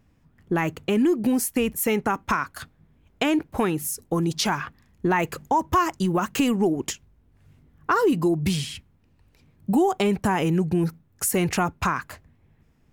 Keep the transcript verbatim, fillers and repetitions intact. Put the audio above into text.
like Enugu State Center Park, endpoints Onitsha, like Upper Iwake Road. How e go be? Go enter Enugu Central Park.